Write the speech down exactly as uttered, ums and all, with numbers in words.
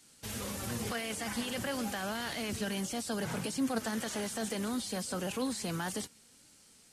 Pues aquí le preguntaba eh, Florencia sobre por qué es importante hacer estas denuncias sobre Rusia, más después